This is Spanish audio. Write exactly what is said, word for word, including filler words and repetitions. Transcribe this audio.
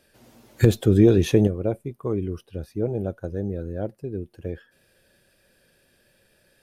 Estudió diseño gráfico e ilustración en la Academia de Arte de Utrecht.